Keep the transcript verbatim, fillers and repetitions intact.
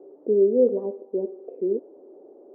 Do you like it too?